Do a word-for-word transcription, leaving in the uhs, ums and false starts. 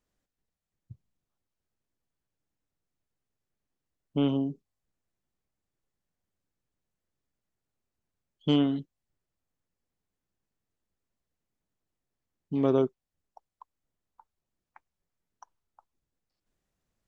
हम्म। हम्म। मतलब।